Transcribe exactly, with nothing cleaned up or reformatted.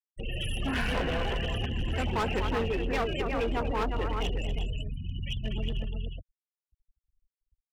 在滑雪上面要调整一下滑雪。